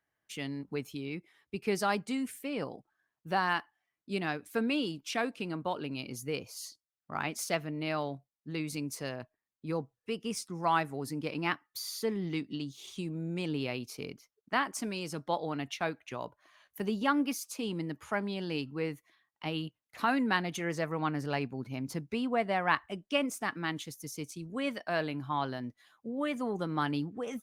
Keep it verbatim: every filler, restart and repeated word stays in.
with you, because I do feel that, you know, for me, choking and bottling it is this, right? seven nil losing to your biggest rivals and getting absolutely humiliated. That to me is a bottle and a choke job. For the youngest team in the Premier League with a Cone manager, as everyone has labelled him, to be where they're at against that Manchester City with Erling Haaland, with all the money, with